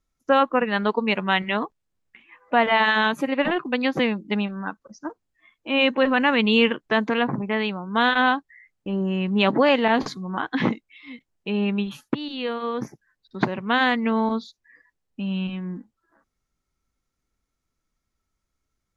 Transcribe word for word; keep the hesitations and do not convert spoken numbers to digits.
Estaba coordinando con mi hermano para celebrar el cumpleaños de, de mi mamá, pues, ¿no? Eh, pues van a venir tanto la familia de mi mamá, eh, mi abuela, su mamá, eh, mis tíos, sus hermanos, em,